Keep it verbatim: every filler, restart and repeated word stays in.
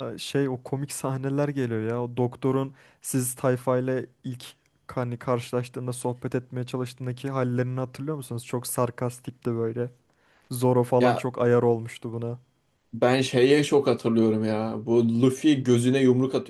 Şey o komik sahneler geliyor ya. O doktorun siz tayfayla ilk hani karşılaştığında sohbet etmeye çalıştığındaki hallerini hatırlıyor musunuz? Çok sarkastikti böyle. Zoro falan Ya çok ayar olmuştu buna. ben şeye çok hatırlıyorum ya. Bu Luffy gözüne yumruk atıyor.